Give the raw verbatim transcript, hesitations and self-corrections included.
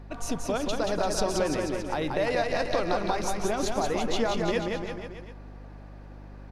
Participantes da redação do Enem. A ideia é tornar mais transparente a metodologia.